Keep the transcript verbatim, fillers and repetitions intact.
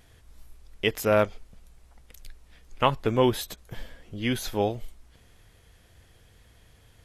It's uh, not the most useful